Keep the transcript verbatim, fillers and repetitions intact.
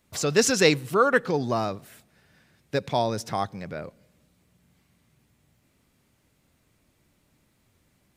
So this is a vertical love that Paul is talking about.